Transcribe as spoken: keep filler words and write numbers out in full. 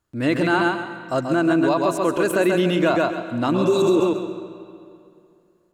ಮೇಘನಾ, ಅದನ್ನ ನಂಗೆ ವಾಪಸ್ ಕೊಟ್ರೆ ಸರಿ. ನೀನೀಗ ನಂದು